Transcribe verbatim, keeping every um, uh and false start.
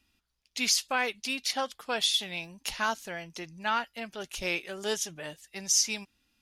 Despite detailed questioning, Catherine did not implicate Elizabeth in Seymour's